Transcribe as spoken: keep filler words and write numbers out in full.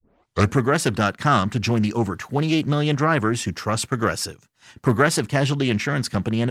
Go to Progressive dot com to join the over twenty-eight million drivers who trust Progressive. Progressive Casualty Insurance Company and